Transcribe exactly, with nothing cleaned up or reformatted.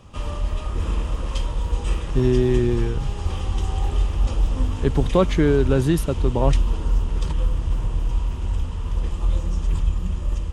Et... Et pour toi, tu l'Asie, ça te branche?